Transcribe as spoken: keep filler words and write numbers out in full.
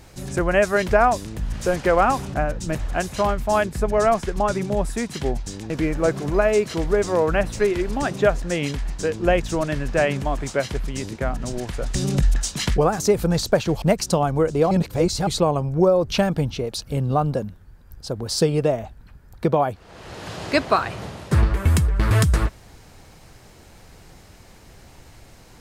So whenever in doubt, don't go out uh, and try and find somewhere else that might be more suitable. Maybe a local lake or river or an estuary. It might just mean that later on in the day it might be better for you to go out in the water. Well, that's it from this special. Next time we're at the Iron Face Slalom World Championships in London. So we'll see you there. Goodbye. Goodbye.